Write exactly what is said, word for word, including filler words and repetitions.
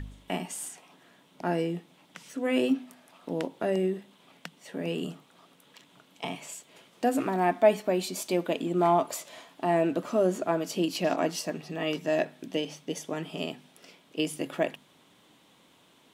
S O three or O three S. Doesn't matter, both ways you still get you the marks. Um, because I'm a teacher, I just happen to know that this, this one here is the correct